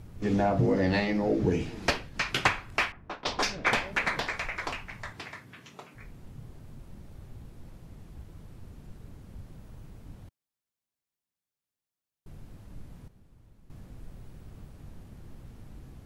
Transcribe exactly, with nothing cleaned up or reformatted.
You know, boy, there ain't no way.